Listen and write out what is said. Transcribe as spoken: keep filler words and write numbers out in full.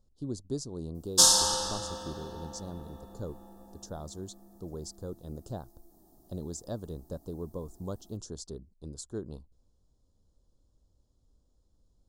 He was busily engaged with the prosecutor in examining the coat, the trousers, the waistcoat, and the cap, and it was evident that they were both much interested in the scrutiny.